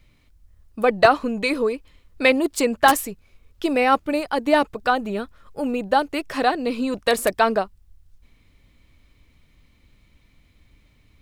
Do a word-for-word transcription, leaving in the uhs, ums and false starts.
ਵੱਡਾ ਹੁੰਦੇ ਹੋਏ, ਮੈਨੂੰ ਚਿੰਤਾ ਸੀ ਕੀ ਮੈਂ ਆਪਣੇ ਅਧਿਆਪਕਾਂ ਦੀਆਂ ਉਮੀਦਾਂ 'ਤੇ ਖਰਾ ਨਹੀਂ ਉਤਰ ਸਕਾਂਗਾ।